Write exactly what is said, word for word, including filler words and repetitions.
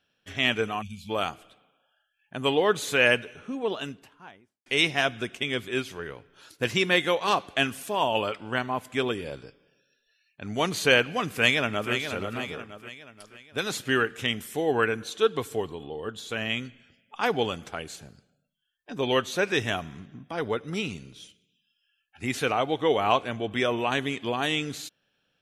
hand and on his left. And the Lord said, who will entice Ahab the king of Israel, that he may go up and fall at Ramoth Gilead? And one said one thing, and another said another. Then a spirit came forward and stood before the Lord, saying, I will entice him. And the Lord said to him, by what means? And he said, I will go out and will be a lying